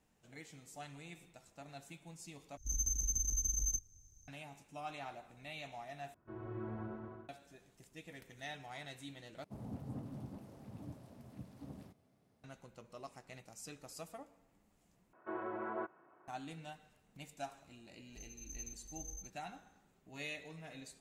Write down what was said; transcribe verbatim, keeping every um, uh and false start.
جنريشن ساين ويف، اخترنا الفريكونسي واخترنا ان هي هتطلع لي على بنايه معينه. تفتكر البنايه المعينه دي من الرسم انا كنت مطلعها كانت على السلكه الصفراء. اتعلمنا نفتح ال ال ال السكوب بتاعنا وقلنا السكوب